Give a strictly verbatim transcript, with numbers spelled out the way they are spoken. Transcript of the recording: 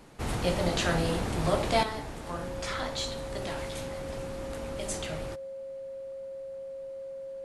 If an attorney looked at or touched the document, it's attorney